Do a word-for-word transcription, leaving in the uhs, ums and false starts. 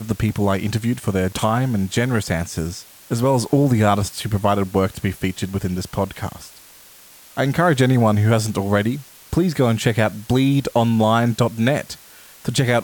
of the people I interviewed for their time and generous answers, as well as all the artists who provided work to be featured within this podcast. I encourage anyone who hasn't already, please go and check out bleed online dot net to check out